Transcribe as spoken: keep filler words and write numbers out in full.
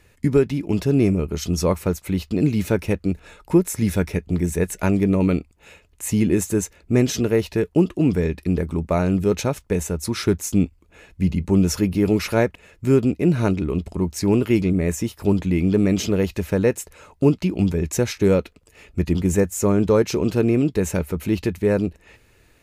über die unternehmerischen Sorgfaltspflichten in Lieferketten, kurz Lieferkettengesetz, angenommen. Ziel ist es, Menschenrechte und Umwelt in der globalen Wirtschaft besser zu schützen. Wie die Bundesregierung schreibt, würden in Handel und Produktion regelmäßig grundlegende Menschenrechte verletzt und die Umwelt zerstört. Mit dem Gesetz sollen deutsche Unternehmen deshalb verpflichtet werden,